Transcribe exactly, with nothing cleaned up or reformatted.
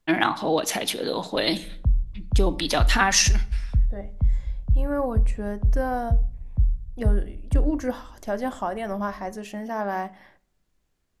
然后我才觉得会就比较踏实。对，因为我觉得有就物质条件好一点的话，孩子生下来